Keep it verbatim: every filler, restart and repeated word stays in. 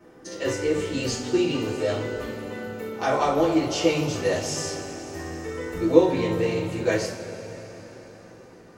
As if he's pleading with them, I, I want you to change this. It will be in vain if you guys